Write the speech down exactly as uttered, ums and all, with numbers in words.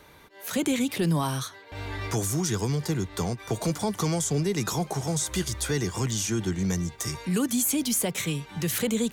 Frédéric Lenoir. Pour vous, j'ai remonté le temps pour comprendre comment sont nés les grands courants spirituels et religieux de l'humanité. L'Odyssée du sacré de Frédéric